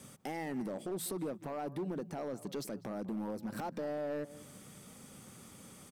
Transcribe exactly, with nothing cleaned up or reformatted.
And the whole sugya of Paraduma to tell us that just like Paraduma was mechaper,